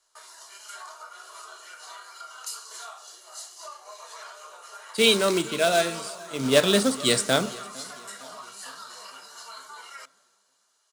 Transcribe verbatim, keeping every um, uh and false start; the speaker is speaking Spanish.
Sí, no, mi tirada es enviarle esos y ya está.